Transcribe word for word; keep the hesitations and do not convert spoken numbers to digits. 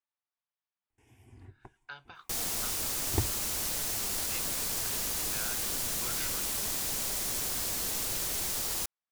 Un parcours